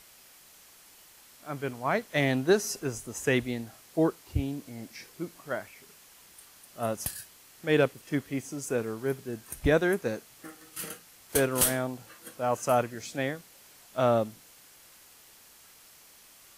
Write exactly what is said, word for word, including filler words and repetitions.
I'm Ben White, and this is the Sabian fourteen inch hoop crasher. Uh, it's made up of two pieces that are riveted together that fit around the outside of your snare. Um,